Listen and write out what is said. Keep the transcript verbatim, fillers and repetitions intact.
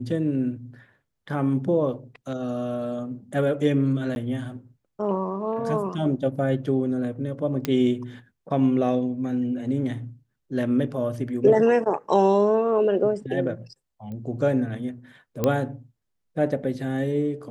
เช่นทำพวกเอ่อ แอล แอล เอ็ม อะไรเงี้ยครับอ๋อคัสตอมจะไฟล์จูนอะไรพวกเนี้ยเพราะบางทีคอมเรามันอันนี้ไงแรมไม่พอ ซี พี ยู ไม่พอแล้วไม่พออ๋อมันก็ใช้แบบของ Google อะไรเงี้ยแต่ว่าถ้าจะไปใช้